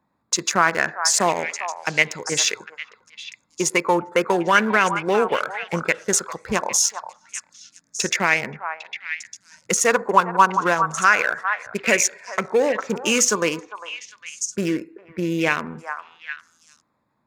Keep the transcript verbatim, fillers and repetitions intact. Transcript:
to try to solve a mental issue is they go they go one round lower and get physical pills to try and, instead of going one round higher, because a goal can easily be be um,